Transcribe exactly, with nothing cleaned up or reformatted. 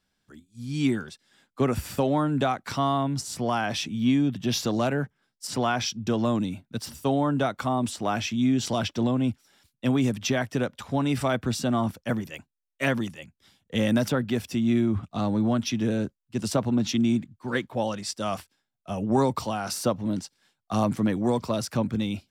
for years. Go to thorn.com slash you, just a letter, slash Delony. That's thorn.com slash you slash Delony. And we have jacked it up twenty-five percent off everything, everything. And that's our gift to you. Uh, we want you to get the supplements you need. Great quality stuff, uh, world-class supplements um, from a world-class company.